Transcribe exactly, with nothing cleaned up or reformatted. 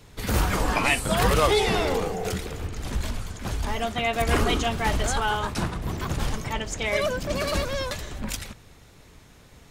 Behind. I don't think I've ever played Junkrat this well. I'm kind of scared.